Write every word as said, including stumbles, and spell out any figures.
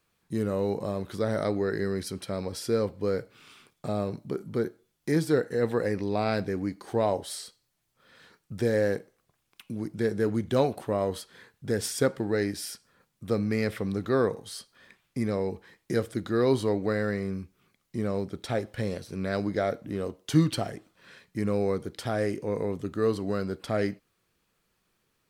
you know, because um, I, I wear earrings sometimes myself. But um, but but is there ever a line that we cross that we, that that we don't cross that separates the men from the girls? You know, if the girls are wearing, you know, the tight pants, and now we got, you know, too tight, you know, or the tight, or, or the girls are wearing the tight